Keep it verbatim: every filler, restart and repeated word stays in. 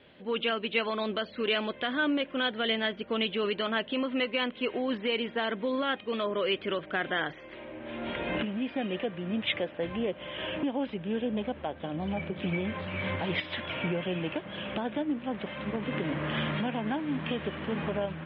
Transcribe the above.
بو جلب جوانان به سوریه متهم میکند، ولی نزدیکان جاویدان حکیموف میگویند که او زیر ضرب اللت گناه را اعتراف کرده است. نیستم میگه بینیم شکستگیه، یه روزی بیاره میگه بدن ما ببینیم، ایستاد بیاره میگه بدن ما دکتر رو ببینیم، مرا نمیم که دکتر برم.